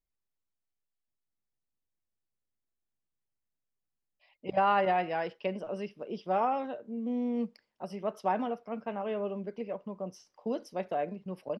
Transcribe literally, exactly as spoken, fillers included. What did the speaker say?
Ja, ja, ja, ich kenne es. Also ich, ich war, mh, also ich war zweimal auf Gran Canaria, aber dann wirklich auch nur ganz kurz, weil ich da eigentlich nur Freunde